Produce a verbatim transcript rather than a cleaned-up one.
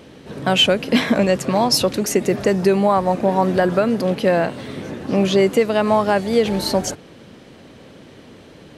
Un choc, honnêtement, surtout que c'était peut-être deux mois avant qu'on rende l'album, donc, euh, donc j'ai été vraiment ravie et je me suis sentie